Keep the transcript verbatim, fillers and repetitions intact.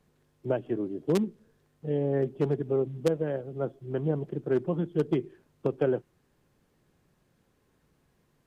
να χειρουργηθούν ε, και με, την, βέβαια, με μια μικρή προϋπόθεση ότι το τελευταίο